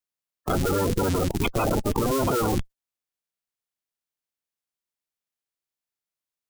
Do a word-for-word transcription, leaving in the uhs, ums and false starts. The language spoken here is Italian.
Comunque